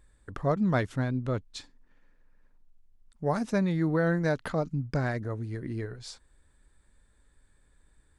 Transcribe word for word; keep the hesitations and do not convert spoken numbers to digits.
Pardon, my friend, but why then are you wearing that cotton bag over your ears?